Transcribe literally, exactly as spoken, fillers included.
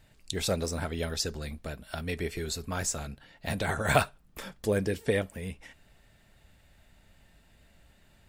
your son doesn't have a younger sibling, but uh, maybe if he was with my son and our uh, blended family.